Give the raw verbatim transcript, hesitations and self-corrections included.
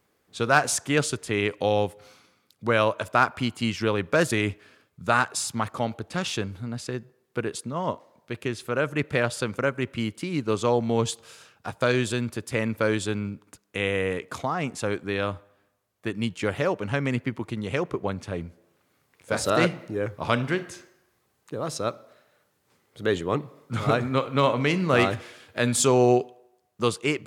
So that scarcity of, well, if that P T is really busy, that's my competition. And I said, but it's not, because for every person, for every P T, there's almost a thousand to ten thousand uh, clients out there that need your help. And how many people can you help at one time? fifty? Yeah. one hundred? Yeah, that's it. As many as you want. Right. no, no, I mean, like, Aye. And so there's eight,